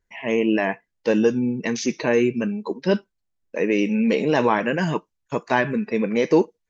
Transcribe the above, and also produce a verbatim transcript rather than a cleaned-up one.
hay là Tờ Linh, em xê ca mình cũng thích, tại vì miễn là bài đó nó hợp hợp tai mình thì mình nghe tuốt.